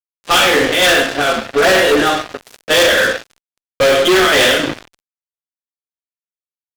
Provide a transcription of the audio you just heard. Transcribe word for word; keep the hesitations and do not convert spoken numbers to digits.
hired hands have bread enough to spare, but here I am,